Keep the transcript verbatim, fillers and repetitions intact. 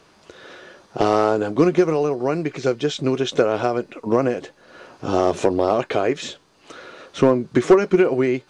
And I'm going to give it a little run because I've just noticed that I haven't run it uh, for my archives. So I'm, before I put it away,